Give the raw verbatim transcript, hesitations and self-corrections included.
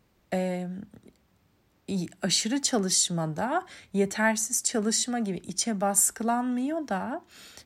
e, aşırı çalışmada yetersiz çalışma gibi içe baskılanmıyor da